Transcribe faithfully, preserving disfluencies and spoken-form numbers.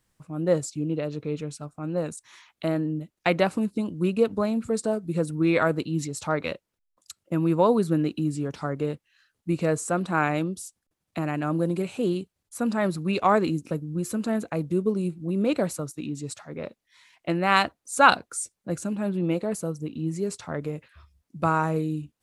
on this, you need to educate yourself on this. And I definitely think we get blamed for stuff because we are the easiest target. And we've always been the easier target because sometimes, and I know I'm going to get hate, sometimes we are the easy, like we sometimes I do believe we make ourselves the easiest target. And that sucks. Like sometimes we make ourselves the easiest target by